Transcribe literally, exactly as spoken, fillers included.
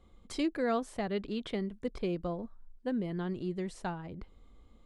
Two girls sat at each end of the table, the men on either side.